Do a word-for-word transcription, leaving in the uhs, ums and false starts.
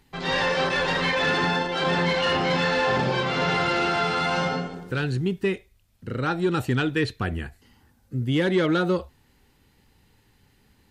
Transmite Radio Nacional de España. Diario Hablado